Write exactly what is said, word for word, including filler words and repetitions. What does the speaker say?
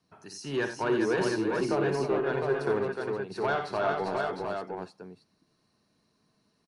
C F I U S on iganenud organisatsioonid, mis vajaks ajakohastamist.